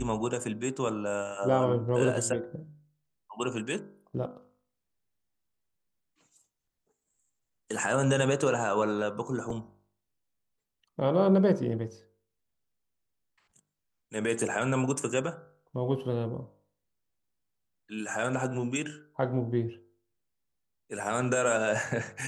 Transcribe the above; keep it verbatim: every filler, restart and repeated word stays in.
موجودة في البيت ولا لا، مش موجودة في الأساس البيت، لا. موجودة في البيت؟ لا. الحيوان ده نباتي ولا ولا باكل لحوم؟ أنا نباتي نباتي. نباتي. الحيوان ده موجود في الغابة؟ موجود في الغابة. الحيوان ده حجمه كبير؟ حجمه كبير. الحيوان ده ر-